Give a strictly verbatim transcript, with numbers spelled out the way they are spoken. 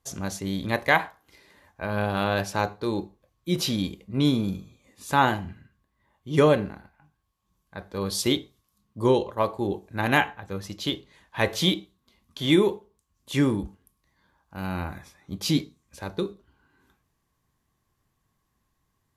Masih ingatkah? Uh, satu, ichi, ni, san, yon, atau si, go, roku, nana, atau shichi, hachi, kyu, ju. Uh, ichi, satu.